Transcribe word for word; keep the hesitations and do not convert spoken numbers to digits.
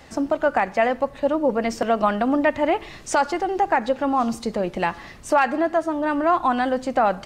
संपर्क कार्यालय पक्षर भुवनेश्वर गंडमुंडा ठारे सचेतनता कार्यक्रम अनुष्ठित होइतिला। स्वाधीनता संग्राम अनालोचित